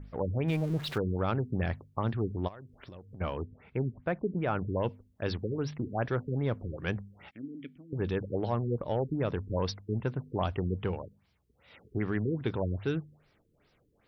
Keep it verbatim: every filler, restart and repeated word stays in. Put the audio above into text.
that were hanging on a string around his neck onto his large sloped nose, inspected the envelope as well as the address on the apartment, and then deposited along with all the other posts into the slot in the door. He removed the glasses,